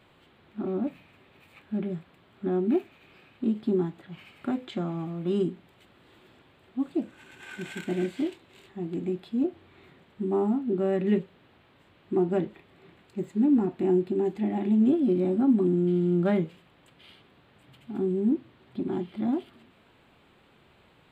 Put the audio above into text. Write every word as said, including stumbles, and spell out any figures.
और र में एक ही मात्रा कचौड़ी। ओके, इसी तरह से आगे देखिए मगल, मगल इसमें मापे अंक की मात्रा डालेंगे, ये जाएगा मंगल। अंक की मात्रा